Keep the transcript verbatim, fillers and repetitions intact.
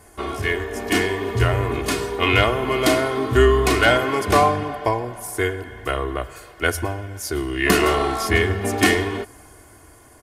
Sixteen guns, I'm number nine cool, and the strong boss said, Bella, bless my soul, you know, sixteen.